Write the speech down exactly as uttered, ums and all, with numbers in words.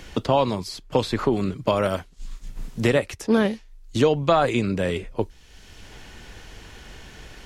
att ta någons position bara direkt. Nej. Jobba in dig och